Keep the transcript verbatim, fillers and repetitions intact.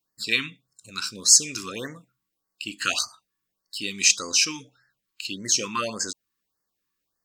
אנחנו עושים דברים כי ככה, כי הם השתרשו, כי מישהו אמר לנו שזה